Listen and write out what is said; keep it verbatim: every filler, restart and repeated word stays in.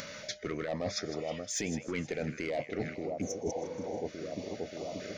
Programas, programas se encuentran teatro.